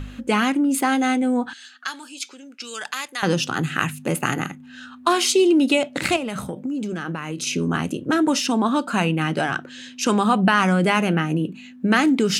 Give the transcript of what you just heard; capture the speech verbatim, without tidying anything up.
در میزنن و اما هیچ کدوم جرئت نداشتن حرف بزنن. آشیل میگه خیلی خوب، میدونم برای چی اومدین، من با شماها کاری ندارم، شماها برادر منین، من دشمن